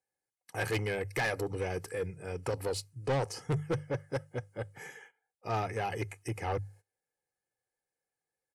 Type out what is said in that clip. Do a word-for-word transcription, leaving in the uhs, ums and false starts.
Hij ging uh, keihard onderuit en uh, dat was dat. uh, ja, ik, ik hou...